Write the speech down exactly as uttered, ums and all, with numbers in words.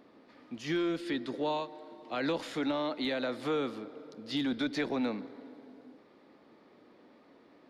Dieu fait droit à l'orphelin et à la veuve, dit le Deutéronome.